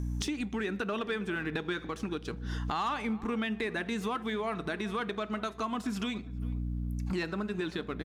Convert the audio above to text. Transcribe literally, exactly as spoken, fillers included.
చి ఇప్పుడు ఎంత డెవలప్ అయ్యాం చూడండి, డెబ్బై ఒక్క పర్సెంట్కి వచ్చాం. ఆ ఇంప్రూవ్మెంటే, that is what we want, that is what department of commerce is doing. ఇది ఎంతమందికి తెలిసి చెప్పండి.